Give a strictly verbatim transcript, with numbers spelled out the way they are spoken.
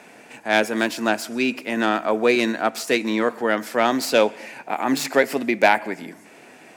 as I mentioned last week, in a, away in upstate New York where I'm from. So uh, I'm just grateful to be back with you.